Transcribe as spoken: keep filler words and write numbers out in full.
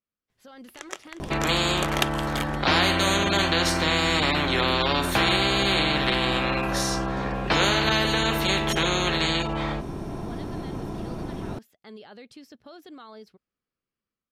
So on December tenth, I don't understand your feelings, but I love you truly. One of the men was killed in the house, and the other two supposed Mollies were